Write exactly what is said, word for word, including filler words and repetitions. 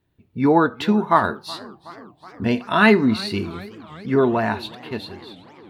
your two hearts. May I receive your last kisses.